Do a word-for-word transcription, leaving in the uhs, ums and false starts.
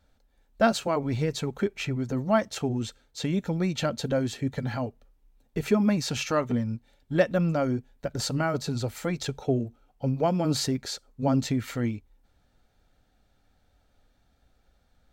That's why we're here to equip you with the right tools so you can reach out to those who can help. If your mates are struggling, let them know that the Samaritans are free to call on one one six, one two three.